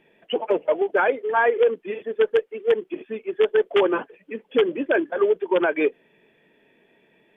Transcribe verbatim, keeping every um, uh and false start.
thokoza ukuthi hayi nxa i-M D C i-M D C isesekhona isithembisa njalo ukuthi khona-ke